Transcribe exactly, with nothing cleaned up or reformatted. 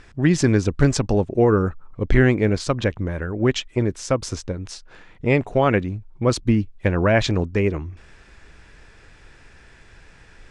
Reason is a principle of order appearing in a subject matter which, in its subsistence and quantity, must be an irrational datum.